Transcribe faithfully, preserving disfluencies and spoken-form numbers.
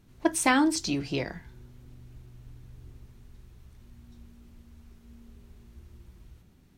What sounds do you hear?